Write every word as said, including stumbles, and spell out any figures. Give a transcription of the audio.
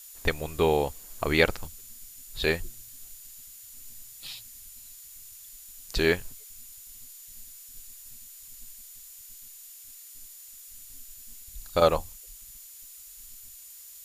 de mundo abierto. Sí, sí, claro.